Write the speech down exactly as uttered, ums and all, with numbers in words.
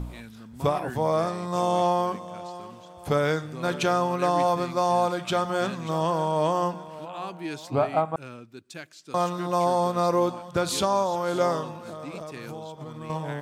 فاعف عنا فإنك أولى بذلك منا وألا نرد سائلا